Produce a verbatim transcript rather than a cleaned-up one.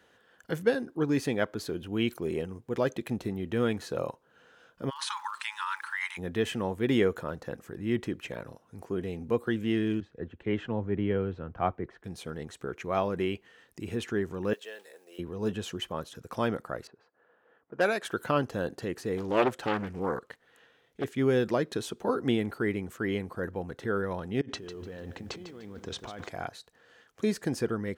I've been releasing episodes weekly and would like to continue doing so. I'm also working on creating additional video content for the YouTube channel, including book reviews, educational videos on topics concerning spirituality, the history of religion, and the religious response to the climate crisis. But that extra content takes a lot of time and work. If you would like to support me in creating free and credible material on YouTube and continuing with this podcast, please consider making